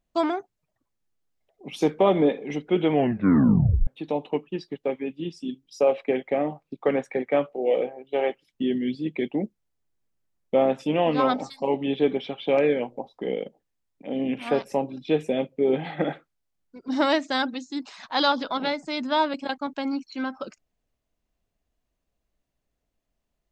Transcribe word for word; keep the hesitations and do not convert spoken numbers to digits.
Comment? Je sais pas, mais je peux demander. Petite entreprise que je t'avais dit, s'ils savent quelqu'un, s'ils connaissent quelqu'un pour euh, gérer tout ce qui est musique et tout, ben sinon Genre un non, on sera petit... obligé de chercher ailleurs parce que une Ouais. fête sans D J, c'est un peu. Ouais, c'est impossible. Alors, on va essayer de voir avec la compagnie que tu m'as pro-